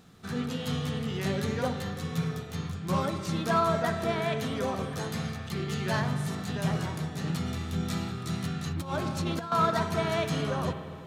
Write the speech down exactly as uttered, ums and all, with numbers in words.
次に言えるよ、もう一度だけ言おうか、君が好きだよ、もう一度だけ言おう。